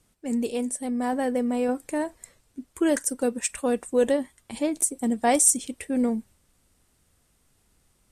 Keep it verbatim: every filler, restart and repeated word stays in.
Wenn die Ensaimada de Mallorca mit Puderzucker bestreut wurde, erhält sie eine weißliche Tönung.